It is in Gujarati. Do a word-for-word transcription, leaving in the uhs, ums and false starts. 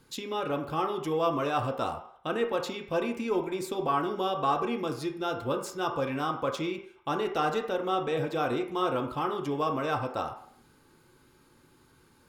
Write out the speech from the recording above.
માં રમખાણો જોવા મળ્યા હતા અને પછી ફરીથી ઓગણીસો બાણુંમાં બાબરી મસ્જિદના ધ્વંસના પરિણામ પછી અને તાજેતરમાં બે હજાર એકમાં રમખાણો જોવા મળ્યા હતા.